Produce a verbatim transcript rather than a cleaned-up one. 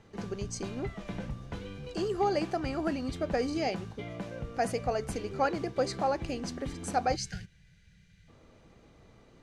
muito bonitinho. E enrolei também o rolinho de papel higiênico. Passei cola de silicone e depois cola quente para fixar bastante.